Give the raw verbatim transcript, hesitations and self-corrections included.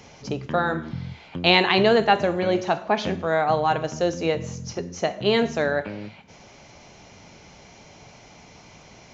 boutique firm. And I know that that's a really tough question for a lot of associates to, to answer.